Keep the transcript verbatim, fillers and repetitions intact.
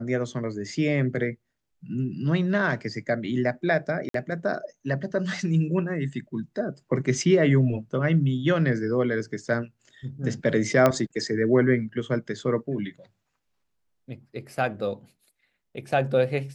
candidatos son los de siempre, no hay nada que se cambie. Y la plata, y la plata, la plata no es ninguna dificultad, porque sí hay un montón, hay millones de dólares que están Ujú. desperdiciados y que se devuelven incluso al tesoro público. Ex- Exacto, exacto. Es,